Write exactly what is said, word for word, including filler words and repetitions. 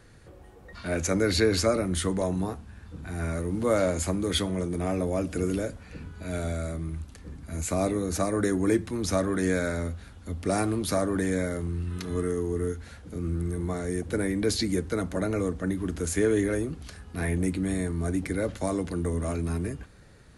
Chandrasekhar sir and sofa அம்மா, ரொம்ப சந்தோஷம் உங்களை இந்த நாளில் வாழ்த்துறதுல. சாரு சாருடைய உழைப்பும் சாருடைய பிளானும் சாருடைய ஒரு ஒரு எத்தனை இண்டஸ்ட்ரிக்கு எத்தனை படங்கள் அவர் பண்ணி கொடுத்த சேவைகளையும் நான் என்றைக்குமே மதிக்கிற ஃபாலோ பண்ணுற ஒரு ஆள் நான்.